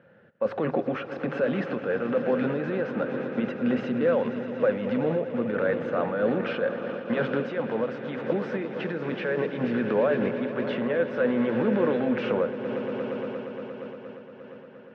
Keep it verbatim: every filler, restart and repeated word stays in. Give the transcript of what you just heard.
Поскольку уж специалисту-то это доподлинно известно, ведь для себя он, по-видимому, выбирает самое лучшее. Между тем, поварские вкусы чрезвычайно индивидуальны, и подчиняются они не выбору лучшего,